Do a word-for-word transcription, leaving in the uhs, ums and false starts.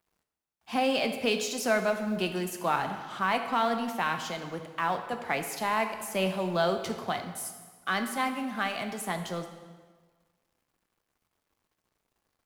Hey, it's Paige DeSorbo from Giggly Squad. High quality fashion without the price tag. Say hello to Quince. I'm snagging high-end essentials